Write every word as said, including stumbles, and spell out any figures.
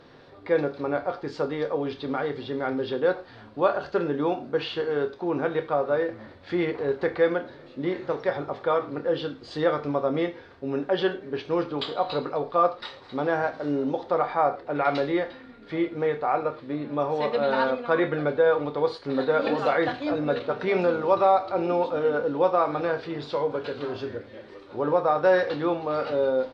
كانت من اقتصادية أو اجتماعية في جميع المجالات، واخترنا اليوم باش تكون هاللقاء فيه تكامل لتلقيح الأفكار من أجل صياغة المضامين، ومن أجل باش نوجدوا في أقرب الأوقات معناها المقترحات العملية فيما يتعلق بما هو قريب المدى ومتوسط المدى وبعيد المدى. تقييم الوضع أنه الوضع معناها فيه صعوبة كثيرة جدا، والوضع ذا اليوم